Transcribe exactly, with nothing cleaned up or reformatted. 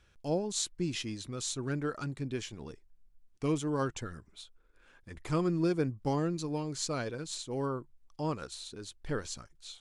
All species must surrender unconditionally. Those are our terms, and come and live in barns alongside us or on us as parasites.